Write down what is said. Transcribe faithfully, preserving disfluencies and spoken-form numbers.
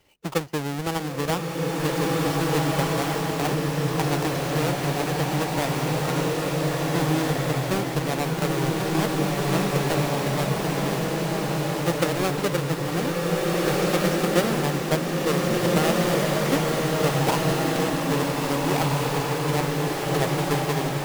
i contribuïm a la millora dels recursos d'habitatge municipal amb la construcció de noves petites realitats. Reduir les persones que treballen per l'universitat i per el problemàtica del reglament és que tots els que tenen l'habitatge de les persones de l'estat de l'estat de la